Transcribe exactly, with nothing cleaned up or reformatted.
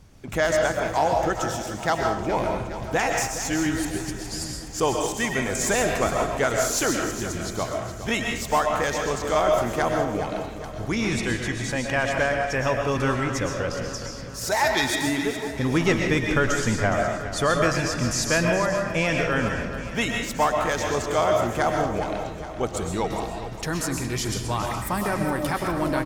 Cash back on all purchases from Capital One. That's serious business. So Stephen at SandCloud got a serious business card. The Spark Cash Plus card from Capital One. We used our two percent cash back to help build our retail presence. Savage, Stephen. And we get big purchasing power, so our business can spend more and earn more. The Spark Cash Plus card from Capital One. What's in your wallet? Terms and conditions apply. Find out more at Capital One dot com.